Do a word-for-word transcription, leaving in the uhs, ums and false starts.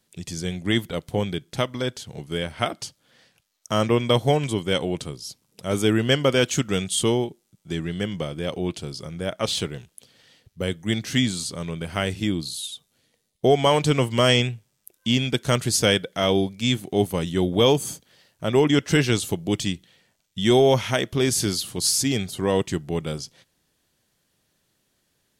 It is engraved upon the tablet of their heart and on the horns of their altars. As they remember their children, so they remember their altars and their asherim, by green trees and on the high hills. O mountain of mine, in the countryside I will give over your wealth and all your treasures for booty, your high places for sin throughout your borders.